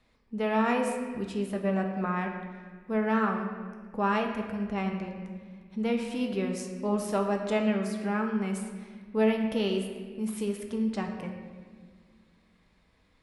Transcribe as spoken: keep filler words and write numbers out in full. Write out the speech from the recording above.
The eyes, which Isabel admired, were round, quiet and contented, and their figures, also of a generous roundness, were encased in sealskin jacket.